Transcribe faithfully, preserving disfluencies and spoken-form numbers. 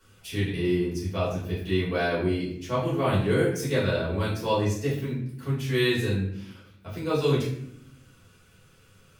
in two thousand fifteen where we traveled around Europe together and went to all these different countries. And I think I was only